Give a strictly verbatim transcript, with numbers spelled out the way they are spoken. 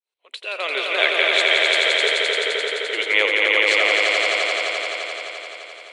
What's that on his neck? He was kneeling on the side.